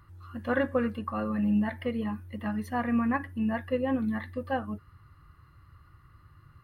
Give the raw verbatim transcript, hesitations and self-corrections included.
Jatorri politikoa duen indarkeria eta giza harremanak indarkerian oinarrituta egotea.